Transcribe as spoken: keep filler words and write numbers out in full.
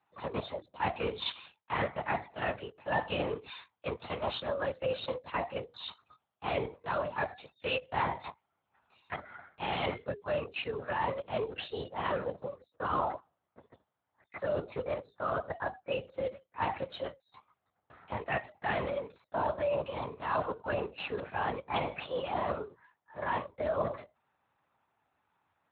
permissions package, add the Xdarby plugin, internationalization package, and now we have to save that. And we're going to run npm install. So to install the updated packages, and that's done installing, and now we're going to run npm run build.